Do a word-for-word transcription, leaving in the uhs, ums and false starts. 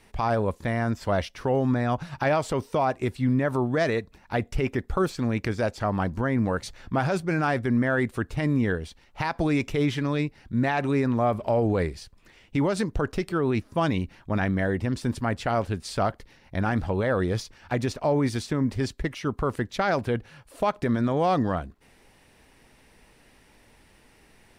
pile of fan slash troll mail. I also thought if you never read it, I'd take it personally because that's how my brain works. My husband and I have been married for ten years, happily occasionally, madly in love always. He wasn't particularly funny when I married him since my childhood sucked, and I'm hilarious. I just always assumed his picture-perfect childhood fucked him in the long run.